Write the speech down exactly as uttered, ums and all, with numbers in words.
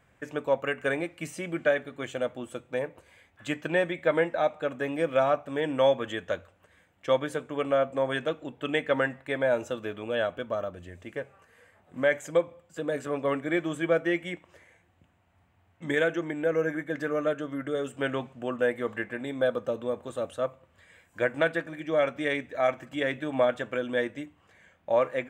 इसमें कोऑपरेट करेंगे। किसी भी टाइप के क्वेश्चन आप पूछ सकते हैं। जितने भी कमेंट आप कर देंगे रात में नौ बजे तक, चौबीस अक्टूबर रात नौ बजे तक, उतने कमेंट के मैं आंसर दे दूंगा यहाँ पे बारह बजे, ठीक है। मैक्सिमम से मैक्सिमम कमेंट करिए। दूसरी बात ये कि मेरा जो मिनरल और एग्रीकल्चर वाला जो वीडियो है उसमें लोग बोल रहे हैं कि अपडेटेड नहीं। मैं बता दूं आपको साफ साफ, घटना चक्र की जो आरती आई आर्थिकी आई थी वो मार्च अप्रैल में आई थी, और